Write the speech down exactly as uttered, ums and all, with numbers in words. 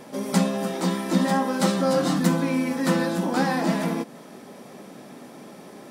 Never supposed to be this way.